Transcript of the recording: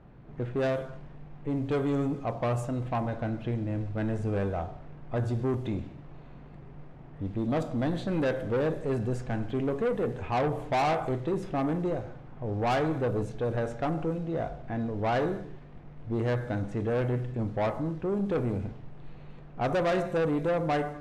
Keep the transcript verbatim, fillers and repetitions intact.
If we are interviewing a person from a country named Venezuela or Djibouti, we must mention that where is this country located, how far it is from India, why the visitor has come to India, and why we have considered it important to interview him. Otherwise, the reader might